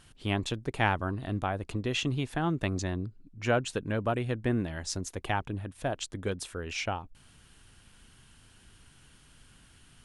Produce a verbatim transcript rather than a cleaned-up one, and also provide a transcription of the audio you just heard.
He entered the cavern, and by the condition he found things in, judged that nobody had been there since the captain had fetched the goods for his shop.